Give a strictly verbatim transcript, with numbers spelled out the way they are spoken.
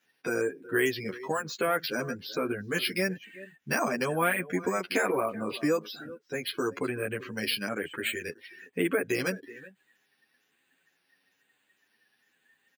the grazing of corn stalks. I'm in southern Michigan. Now I know why people have cattle out in those fields. Thanks for putting that information out. I appreciate it. Hey, you bet, Damon.